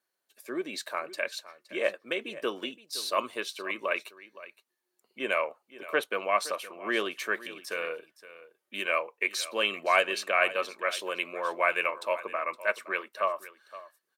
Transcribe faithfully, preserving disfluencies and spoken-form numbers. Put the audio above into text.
through these contexts, yeah, maybe delete some history, like, you know, the Chris Benoit stuff's really tricky to, you know, explain why this guy doesn't wrestle anymore, or why they don't talk about him. That's really tough.